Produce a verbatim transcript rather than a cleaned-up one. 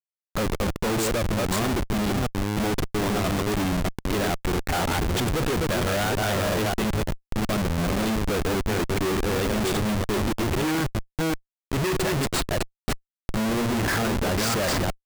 Close up much in between multiple and not really get after the cop, which is a bit better. I, I, I think fundamentally, but they're very creative. If you're, if you're trying to expect moving how to dissect